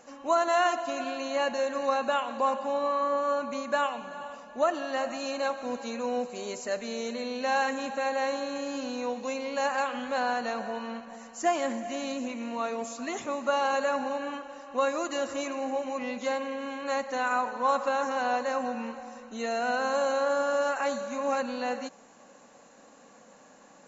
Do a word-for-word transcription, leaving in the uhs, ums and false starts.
ولكن ليبلو بعضكم ببعض والذين قتلوا في سبيل الله فلن يضل أعمالهم سيهديهم ويصلح بالهم ويدخلهم الجنة عرفها لهم. يا أيها الذين